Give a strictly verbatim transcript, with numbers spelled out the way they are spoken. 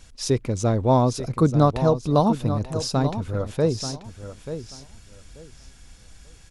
Sick as I was, I could not help laughing at the sight of her face.